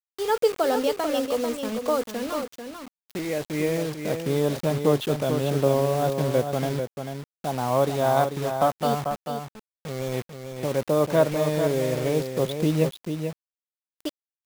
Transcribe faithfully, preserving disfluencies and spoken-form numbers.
Imagino que en Colombia también comen sancocho, ¿no? Sí, así es. Aquí el sancocho también lo hacen, le ponen, le ponen zanahoria, apio, papa, papa eh, sobre todo carne de res, costilla.